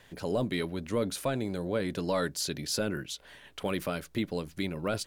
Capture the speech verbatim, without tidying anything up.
in Colombia with drugs finding their way to large city centers. twenty-five people have been arrested.